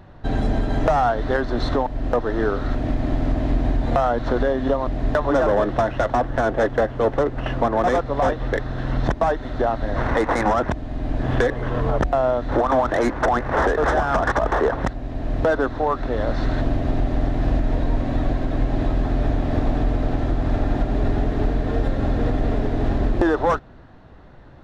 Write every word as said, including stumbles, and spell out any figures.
Alright, there's a storm over here. Alright, so there you don't want to... Number one, five shot pop, contact Jacksonville approach, one one eight point six. Lightning down there. eighteen what? six. Uh, one one eight point six. So now, one five five, yeah. Weather forecast. See the forecast.